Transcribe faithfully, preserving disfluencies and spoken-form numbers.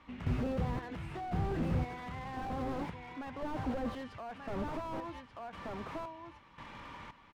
I'm so down. My black wedges are from clothes, are from clothes.